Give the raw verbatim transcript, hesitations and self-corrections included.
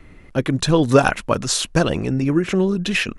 I can tell that by the spelling in the original edition.